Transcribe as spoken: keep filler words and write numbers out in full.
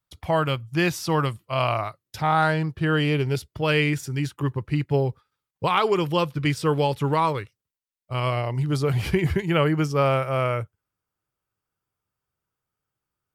part of this sort of uh, time period and this place and these group of people. Well, I would have loved to be Sir Walter Raleigh. Um, he was, a, you know, he was a,